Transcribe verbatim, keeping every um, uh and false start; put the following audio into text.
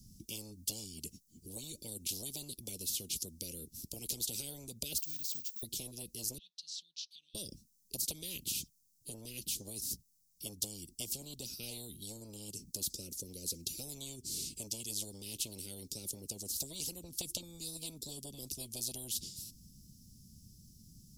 Indeed. We are driven by the search for better. But when it comes to hiring, the best way to search for a candidate is not to search at all. It's to match. And match with Indeed. If you need to hire, you need this platform, guys. I'm telling you, Indeed is your matching and hiring platform with over three hundred fifty million global monthly visitors.